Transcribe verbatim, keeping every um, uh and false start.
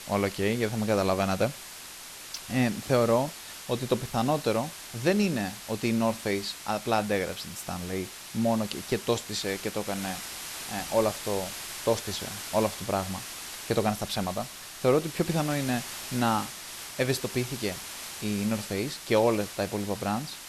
όλα ok, γιατί θα με καταλαβαίνατε. Ε, θεωρώ ότι το πιθανότερο δεν είναι ότι η North Face απλά αντέγραψε τη Stanley μόνο και, και το στήσε και το έκανε ε, όλο αυτό, το στήσε όλο αυτό το πράγμα και το έκανε στα ψέματα. Θεωρώ ότι πιο πιθανό είναι να ευαισθητοποιήθηκε η North Face και όλα τα υπόλοιπα brands